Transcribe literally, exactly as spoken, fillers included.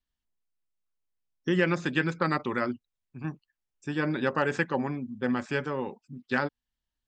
Sí, ya no sé, ya no está natural. Ujú. Sí, ya, no- ya parece como un demasiado, ya